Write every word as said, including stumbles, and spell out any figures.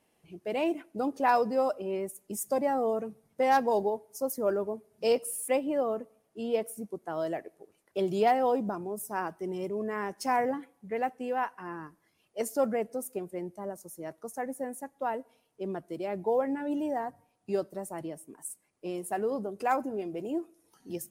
Pereira. Don Claudio es historiador, pedagogo, sociólogo, ex regidor y ex diputado de la República. El día de hoy vamos a tener una charla relativa a estos retos que enfrenta la sociedad costarricense actual en materia de gobernabilidad y otras áreas más. Eh, saludos, don Claudio, bienvenido. Y